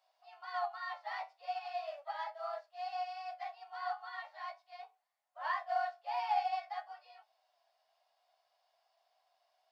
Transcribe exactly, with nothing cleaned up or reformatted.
Снимал Машачки, подушки, донимал Машачки, подушки, да будем...